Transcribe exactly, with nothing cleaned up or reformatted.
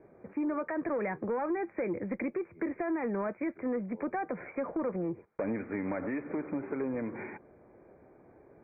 Единого контроля. Главная цель – закрепить персональную ответственность депутатов всех уровней. Они взаимодействуют с населением.